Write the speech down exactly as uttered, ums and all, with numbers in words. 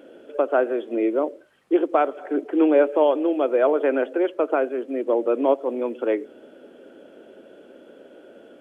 passagens de nível, e repare-se que, que não é só numa delas, é nas três passagens de nível da nossa União de Freguesia.